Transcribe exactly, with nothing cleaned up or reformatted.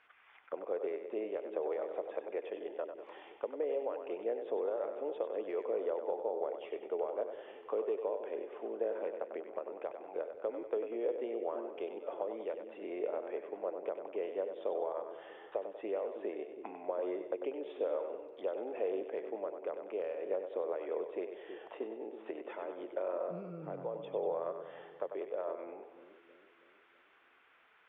咁佢哋啲人就會有濕疹嘅出現啦。咁咩環境因素咧？嗱，通常咧，如果佢哋有嗰個遺傳嘅話咧，佢哋嗰個皮膚咧係特別敏感嘅。咁對於一啲環境可以引致啊皮膚敏感嘅因素啊，甚至有時唔係經常引起皮膚敏感嘅因素，例如好似天時太熱啊、太乾燥啊，特別啊。嗯